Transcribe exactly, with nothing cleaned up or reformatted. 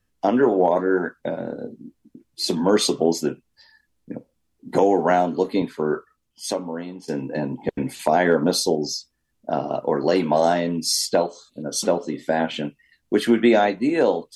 underwater uh, submersibles that you know, go around looking for submarines and, and can fire missiles uh, or lay mines stealth in a stealthy fashion, which would be ideal